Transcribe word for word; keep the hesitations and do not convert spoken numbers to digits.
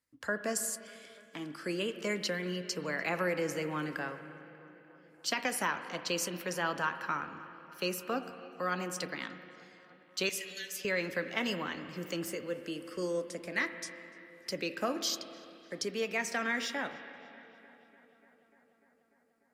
purpose and create their journey to wherever it is they want to go. Check us out at jason frizzell dot com, Facebook, or on Instagram. Jason loves hearing from anyone who thinks it would be cool to connect, to be coached, or to be a guest on our show.